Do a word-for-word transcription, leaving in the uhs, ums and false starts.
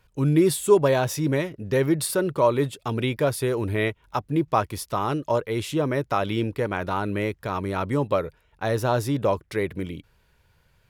انیس سو بیاسی میں Davidson college, امریکا سے انہیں اپنی پاکستان اور ایشیا میں تعلیم کے میدان میں کامیابیوں پر اعزازی ڈاکٹریٹ ملی۔